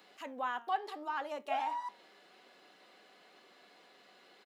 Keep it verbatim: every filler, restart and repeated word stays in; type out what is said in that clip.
ธันวาต้นธันวาเลยอะแก